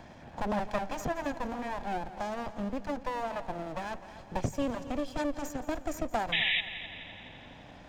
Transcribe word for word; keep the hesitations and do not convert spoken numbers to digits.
Como alcaldesa de la comuna de Río Hurtado, invito a toda la comunidad, vecinos, dirigentes a participar.